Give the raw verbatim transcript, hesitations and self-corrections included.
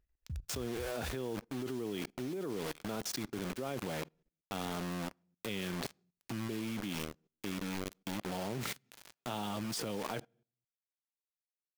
So a hill literally, literally not steeper than a driveway, um, and maybe eighty feet long. Um, so I